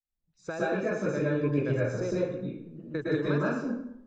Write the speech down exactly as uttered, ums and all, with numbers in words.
salgas a hacer algo que quieras hacer. Y desde más